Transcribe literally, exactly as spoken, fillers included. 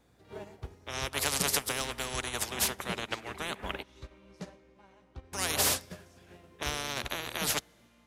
Uh, because of this availability of looser credit and more grant money. Price, uh, as with